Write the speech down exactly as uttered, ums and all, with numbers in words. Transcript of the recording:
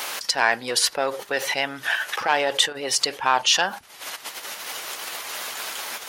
time you spoke with him prior to his departure?